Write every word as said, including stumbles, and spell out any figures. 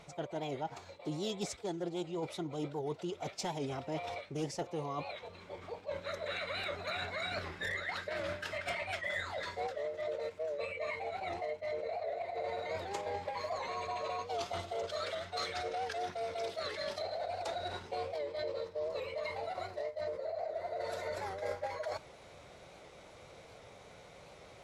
करता रहेगा। तो ये इसके अंदर जो है ऑप्शन भाई बहुत ही अच्छा है, यहाँ पे देख सकते हो आप।